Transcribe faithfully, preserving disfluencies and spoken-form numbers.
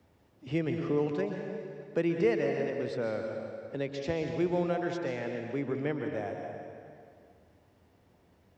human cruelty, but he did it, and it was a, an exchange we won't understand, and we remember that.